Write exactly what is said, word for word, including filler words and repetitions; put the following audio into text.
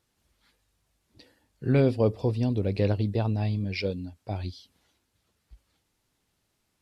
L'œuvre provient de la galerie Bernheim Jeunes, Paris.